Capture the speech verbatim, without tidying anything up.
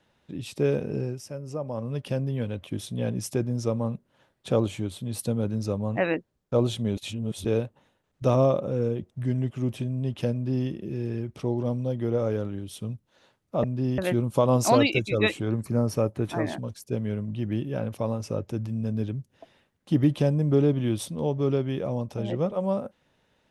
İşte e, sen zamanını kendin yönetiyorsun. Yani istediğin zaman çalışıyorsun, istemediğin zaman Evet. çalışmıyorsun. Şimdi işte daha e, günlük rutinini kendi e, programına göre ayarlıyorsun. Ben Evet. diyorum falan Onu saatte yö- çalışıyorum, filan saatte aynen. çalışmak istemiyorum gibi. Yani falan saatte dinlenirim gibi kendin böyle biliyorsun. O böyle bir avantajı Evet. var ama